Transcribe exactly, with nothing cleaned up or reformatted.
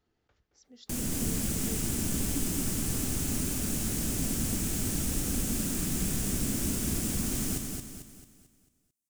смешные песни